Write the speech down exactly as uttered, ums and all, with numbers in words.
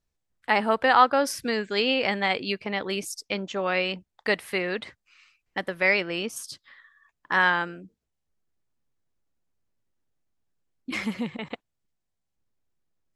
I hope it all goes smoothly and that you can at least enjoy good food at the very least. Um,